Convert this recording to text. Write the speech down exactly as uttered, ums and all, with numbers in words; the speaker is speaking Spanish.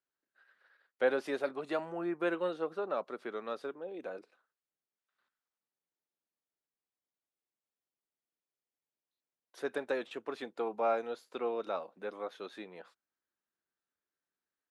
Pero si es algo ya muy vergonzoso, no, prefiero no hacerme viral. Setenta y ocho por ciento va de nuestro lado, del raciocinio.